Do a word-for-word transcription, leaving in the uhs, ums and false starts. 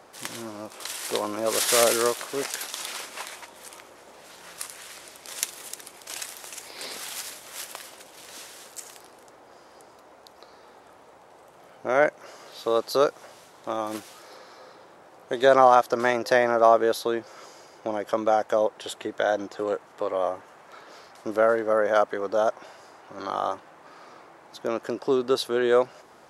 Uh, go on the other side real quick. Alright, so that's it. Um, again, I'll have to maintain it obviously when I come back out, just keep adding to it, but uh, I'm very very happy with that, and uh, it's going to conclude this video.